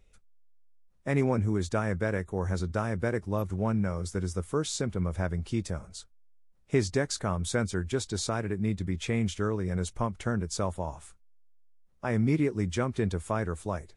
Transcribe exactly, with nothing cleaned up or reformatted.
Anyone who is diabetic or has a diabetic loved one knows that is the first symptom of having ketones. His Dexcom sensor just decided it need to be changed early and his pump turned itself off. I immediately jumped into fight or flight.